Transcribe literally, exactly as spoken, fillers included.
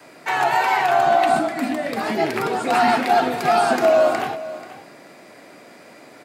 É isso aí, gente. Vocês que já